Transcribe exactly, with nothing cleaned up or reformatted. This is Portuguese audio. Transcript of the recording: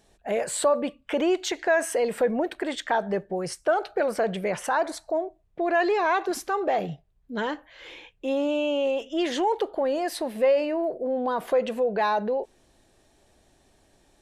é, sob críticas, ele foi muito criticado depois, tanto pelos adversários como por aliados também, né? E, e junto com isso veio uma, foi divulgado